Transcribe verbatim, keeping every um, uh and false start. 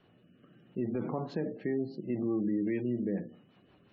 If the concept fails, it will be really bad.